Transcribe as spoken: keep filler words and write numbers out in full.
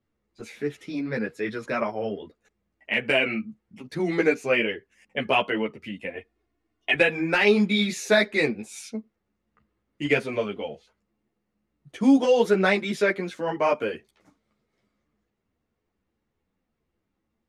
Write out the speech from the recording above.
Just fifteen minutes. They just got a hold. And then two minutes later, Mbappe with the P K. And then ninety seconds, he gets another goal. Two goals in ninety seconds for Mbappe.